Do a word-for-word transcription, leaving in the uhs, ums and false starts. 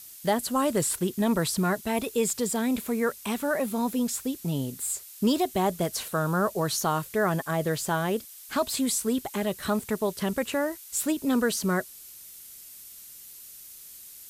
That's why the Sleep Number Smart Bed is designed for your ever-evolving sleep needs. Need a bed that's firmer or softer on either side? Helps you sleep at a comfortable temperature? Sleep Number Smart